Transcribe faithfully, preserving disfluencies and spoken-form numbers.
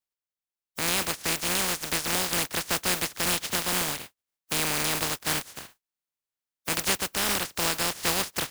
Небо соединилось с безмолвной красотой бесконечного моря. Ему не было конца. И где-то там располагался остров